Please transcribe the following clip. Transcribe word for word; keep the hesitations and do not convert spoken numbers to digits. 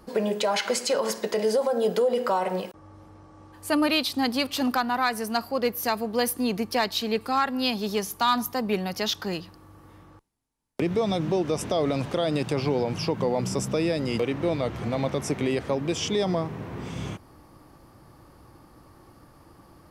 ступеню тяжкості госпіталізовані до лікарні. Семирічна дівчинка наразі знаходиться в обласній дитячій лікарні. Її стан стабільно тяжкий. Ребенок был доставлен в крайне тяжелом, в шоковом состоянии. Ребенок на мотоцикле ехал без шлема.